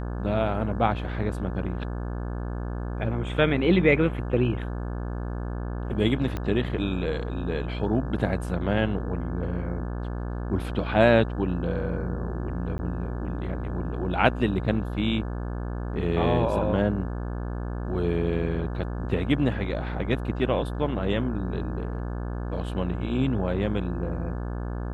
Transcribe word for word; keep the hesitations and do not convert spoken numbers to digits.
ده انا بعشق حاجه اسمها تاريخ. انا مش فاهم يعني ايه اللي بيعجبك في التاريخ؟ بيعجبني في التاريخ ال- ال- الحروب بتاعت زمان وال- والفتوحات وال وال وال وال- يعني وال- والعدل اللي كان فيه اه آه، اه زمان. وكانت بتعجبني حاجة حاجات كتيرة أصلا أيام ال- ال- العثمانيين وأيام ال-